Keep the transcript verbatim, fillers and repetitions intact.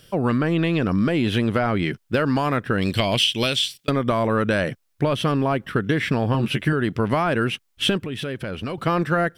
remaining an amazing value. Their monitoring costs less than a dollar a day. Plus, unlike traditional home security providers, SimpliSafe has no contract,